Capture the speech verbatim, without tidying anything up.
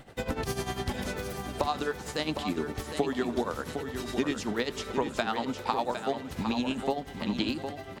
Father, thank you for your word. It is rich, profound, powerful, meaningful, and deep.